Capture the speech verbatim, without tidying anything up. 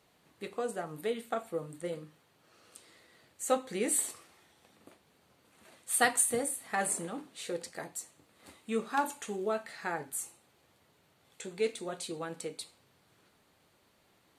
because I'm very far from them. So please, success has no shortcut. You have to work hard to get what you wanted.